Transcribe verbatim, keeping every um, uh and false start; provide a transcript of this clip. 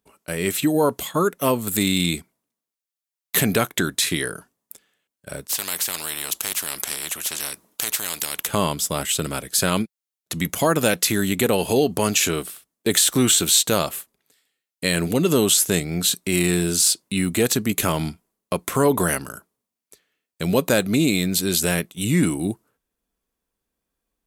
if you are part of the conductor tier at Cinematic Sound Radio's Patreon page, which is at patreon.com slash cinematic sound, to be part of that tier, you get a whole bunch of exclusive stuff. And one of those things is you get to become a programmer. And what that means is that you